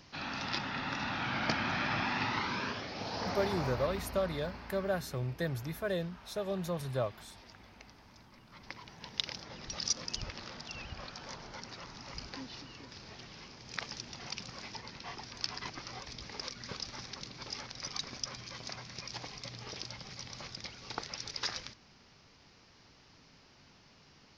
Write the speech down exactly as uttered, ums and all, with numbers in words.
Un període de la història que abraça un temps diferent segons els llocs.